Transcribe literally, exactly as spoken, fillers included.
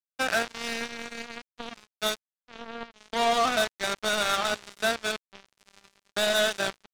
أن الله كما علمكم ما لم